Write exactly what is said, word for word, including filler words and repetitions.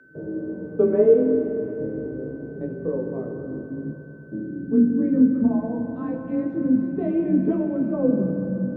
The Maine and Pearl Harbor. When freedom called, I answered and stayed until it was over.